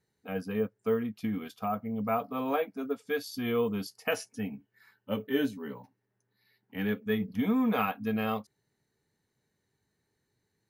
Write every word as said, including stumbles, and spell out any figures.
Isaiah thirty-two is talking about the length of the fifth seal, this testing of Israel. And if they do not denounce